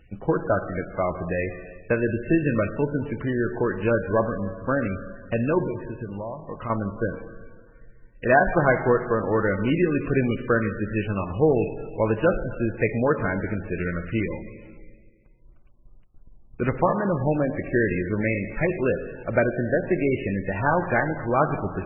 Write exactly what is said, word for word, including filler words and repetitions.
In court documents filed today, that the decision by Fulton Superior Court Judge Robert McBurney had no basis in law or common sense. It asked the High Court for an order immediately putting McBurney's decision on hold while the justices take more time to consider an appeal. The Department of Homeland Security is remaining tight-lipped about its investigation into how gynecological